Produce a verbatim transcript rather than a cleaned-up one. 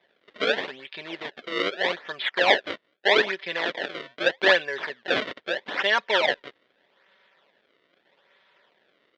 Listen, you can either create one from scratch, or you can actually dip in. There's a sample